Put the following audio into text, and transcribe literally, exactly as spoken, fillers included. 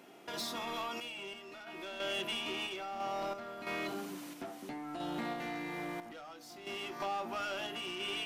Soni Nagariya Pyasi Bawaria